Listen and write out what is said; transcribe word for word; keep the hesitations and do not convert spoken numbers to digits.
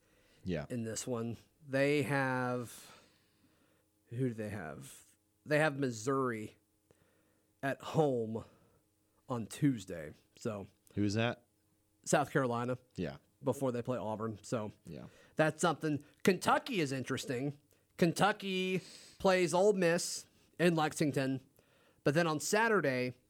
Yeah. In this one, they have, who do they have? They have Missouri at home on Tuesday. So who's that? South Carolina. Yeah. Before they play Auburn. So yeah, that's something. Kentucky is interesting. Kentucky plays Ole Miss in Lexington, but then on Saturday